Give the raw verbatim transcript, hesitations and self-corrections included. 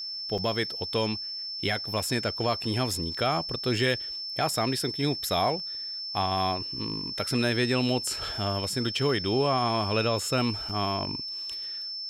pobavit o tom, jak vlastně taková kniha vzniká, protože já sám, když jsem knihu psal, a tak jsem nevěděl moc vlastně do čeho jdu a hledal jsem